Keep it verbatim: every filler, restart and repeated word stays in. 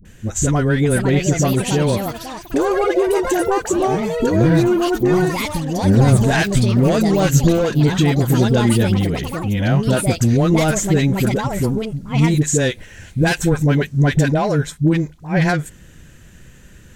semi-regular basis on the show. Do I want to give them ten bucks a month? Do I really want to do it? That's one less bullet in the chamber for the W W E. You know, that's one less thing for, for me to say. That's worth my my ten dollars when I have